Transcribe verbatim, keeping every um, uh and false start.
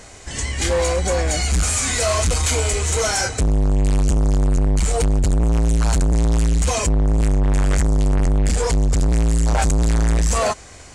See all the fools ride.